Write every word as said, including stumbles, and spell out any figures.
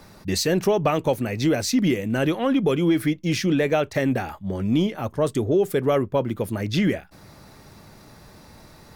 The Central Bank of Nigeria C B N na the only body wey fit issue legal tender money across the whole Federal Republic of Nigeria.